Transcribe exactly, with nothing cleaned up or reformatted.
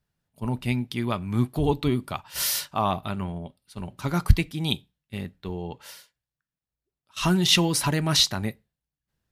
この研究は無効というか、あ、あの、その科学的に、えっと、反証されましたね